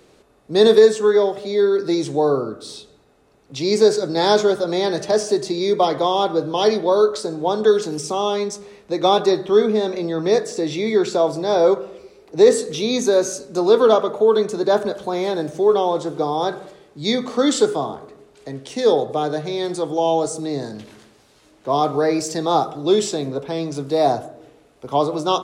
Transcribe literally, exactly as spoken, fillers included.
Men of Israel, hear these words. Jesus of Nazareth, a man attested to you by God with mighty works and wonders and signs that God did through him in your midst, as you yourselves know. This Jesus, delivered up according to the definite plan and foreknowledge of God, you crucified and killed by the hands of lawless men. God raised him up, loosing the pangs of death, because it was not